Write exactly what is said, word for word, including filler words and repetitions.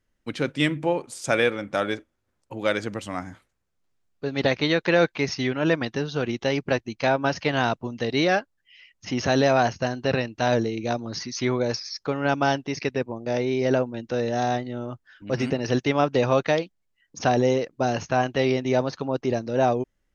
mucho tiempo, sale rentable jugar ese personaje. Pues mira que yo creo que si uno le mete sus horitas y practica más que nada puntería, sí sale bastante rentable, digamos. Si, si jugas con una mantis que te ponga ahí el aumento de daño, o si Ujú. tenés el team up de Hawkeye, sale bastante bien, digamos, como tirando la U.